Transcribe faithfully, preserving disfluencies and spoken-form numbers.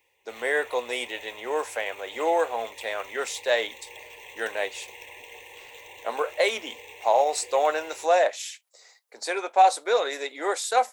the miracle needed in your family, your hometown, your state, your nation. Number eighty, Paul's thorn in the flesh. Consider the possibility that your suffering